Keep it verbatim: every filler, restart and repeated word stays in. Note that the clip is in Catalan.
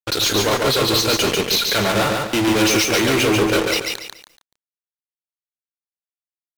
eslovaques als Estats Units, Canadà i diversos països europeus.